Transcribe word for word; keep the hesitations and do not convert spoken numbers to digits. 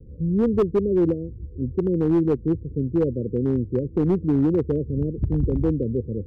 Siguiente el tema de la, el tema inamovible que es ese sentido de pertenencia, este núcleo viviente se va a llamar intendente Andrés Arozzo.